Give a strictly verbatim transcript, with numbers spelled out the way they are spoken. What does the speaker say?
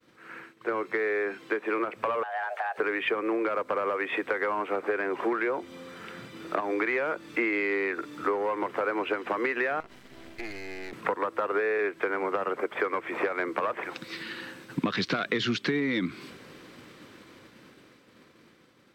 Tengo que decir unas palabras de televisión húngara para la visita que vamos a hacer en julio a Hungría, y luego almorzaremos en familia y por la tarde tenemos la recepción oficial en Palacio. Majestad, ¿es usted